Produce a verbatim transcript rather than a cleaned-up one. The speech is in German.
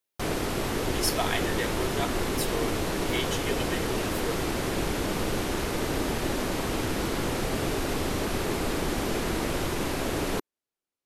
Dies war einer der Ursachen zur Meiji-Rebellion führte.